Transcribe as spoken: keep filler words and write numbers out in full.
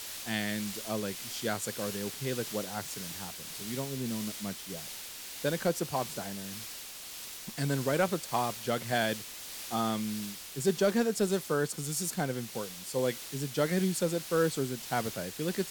and uh, like she asks like, are they okay? Like, what accident happened? So we don't really know much yet. Then it cuts to Pop's diner, and then right off the top, Jughead. Um, is it Jughead that says it first? Because this is kind of important. So like, is it Jughead who says it first, or is it Tabitha? I feel like it's